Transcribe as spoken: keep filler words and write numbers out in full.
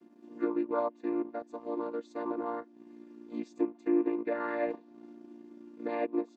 really well too. That's a whole other seminar. Yeast and Tubing Guide. Magnus